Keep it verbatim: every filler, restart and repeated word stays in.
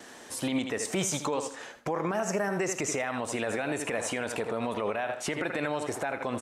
límites físicos, por más grandes que seamos y las grandes creaciones que podemos lograr, siempre tenemos que estar conscientes